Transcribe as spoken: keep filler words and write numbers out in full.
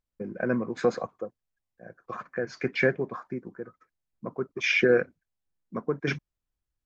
بالقلم الرصاص اكتر، كسكتشات وتخطيط وكده. ما كنتش ما كنتش